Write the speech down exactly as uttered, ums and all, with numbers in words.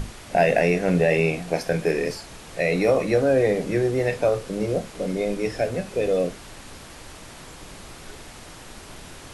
Ahí, ahí es donde hay bastante de eso. Eh, yo, yo, me, yo viví en Estados Unidos también diez años, pero